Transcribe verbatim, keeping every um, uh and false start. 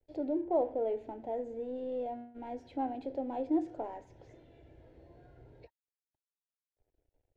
Tudo um pouco, eu leio fantasia, mas ultimamente eu tô mais nas clássicas.